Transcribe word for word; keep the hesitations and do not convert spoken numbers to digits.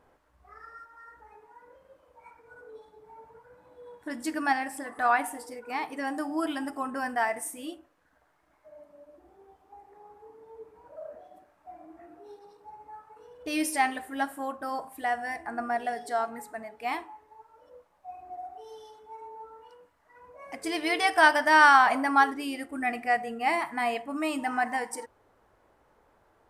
ஃப்ரிட்ஜுக்கு மேலே சில டாய்ஸ் வச்சுருக்கேன். இது வந்து ஊர்லேருந்து கொண்டு வந்த அரிசி. டிவி ஸ்டாண்டில் ஃபுல்லாக ஃபோட்டோ, ஃப்ளவர் அந்த மாதிரிலாம் வச்சு ஆர்கனைஸ் பண்ணியிருக்கேன். ஆக்சுவலி வீடியோக்காக தான் இந்த மாதிரி இருக்குன்னு நினைக்காதீங்க. நான் எப்போவுமே இந்த மாதிரி தான் வச்சுருக்கேன்.